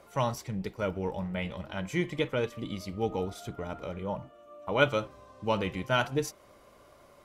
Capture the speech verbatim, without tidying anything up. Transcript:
France can declare war on Maine on Anjou to get relatively easy war goals to grab early on. However, while they do that, this